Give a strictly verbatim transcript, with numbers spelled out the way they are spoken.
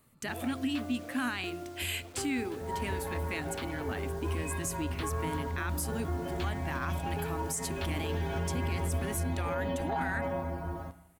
Definitely be kind to the Taylor Swift fans in your life, because this week has been an absolute bloodbath when it comes to getting tickets for this darn tour.